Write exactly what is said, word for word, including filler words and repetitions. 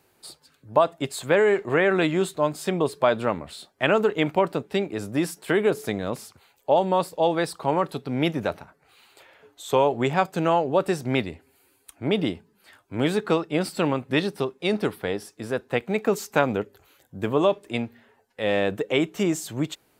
but it's very rarely used on cymbals by drummers. Another important thing is these triggered signals almost always convert to the MIDI data. So we have to know what is MIDI. MIDI, Musical Instrument Digital Interface, is a technical standard developed in uh, the eighties which